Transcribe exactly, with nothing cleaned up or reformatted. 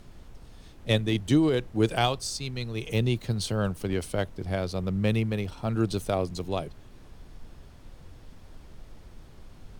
And they do it without seemingly any concern for the effect it has on the many, many hundreds of thousands of lives.